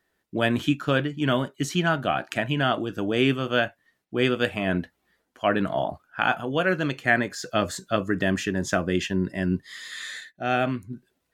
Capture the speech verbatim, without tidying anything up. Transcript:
when he could, you know, is he not God? Can he not, with a wave of a wave of a hand, pardon all? How, what are the mechanics of of redemption and salvation? And um,